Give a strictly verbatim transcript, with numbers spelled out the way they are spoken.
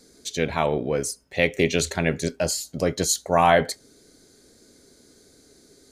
understood how it was picked. They just kind of uh, like described